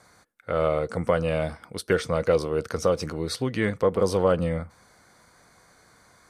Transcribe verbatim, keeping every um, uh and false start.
Компания успешно оказывает консалтинговые услуги по образованию.